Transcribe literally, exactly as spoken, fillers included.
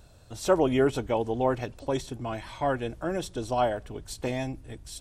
Several years ago, the Lord had placed in my heart an earnest desire to expand,